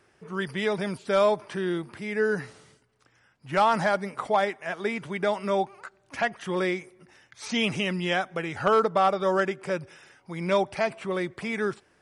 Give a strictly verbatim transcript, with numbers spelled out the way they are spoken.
revealed himself to Peter. John hadn't quite, at least we don't know textually, seen him yet, but he heard about it already because we know textually Peter